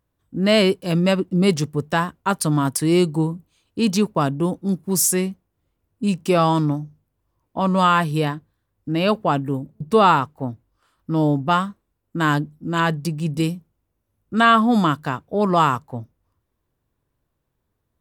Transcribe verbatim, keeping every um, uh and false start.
na-emejupụta atụmatụ ego iji kwado nkwụsị ike ọnụ ọnụ ahịa na ịkwado uto akụ na ụba na-adịgide, na-ahụ maka ụlọ akụ